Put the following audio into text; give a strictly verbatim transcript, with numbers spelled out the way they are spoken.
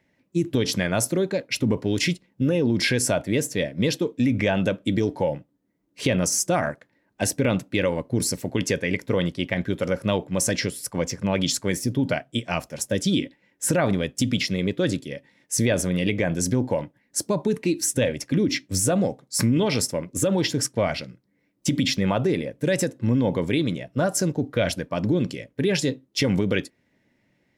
И точная настройка, чтобы получить наилучшее соответствие между лигандом и белком. Хеннес Старк, аспирант первого курса факультета электроники и компьютерных наук Массачусетского технологического института и автор статьи, сравнивает типичные методики связывания лиганда с белком с попыткой вставить ключ в замок с множеством замочных скважин. Типичные модели тратят много времени на оценку каждой подгонки, прежде чем выбрать